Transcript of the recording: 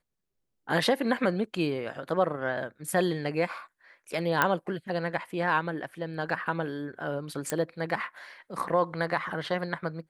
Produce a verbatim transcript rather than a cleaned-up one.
انا شايف ان احمد مكي يعتبر آه، مثال للنجاح. يعني عمل كل حاجه نجح فيها، عمل افلام نجح، عمل آه، مسلسلات نجح، اخراج نجح. انا شايف ان احمد مكي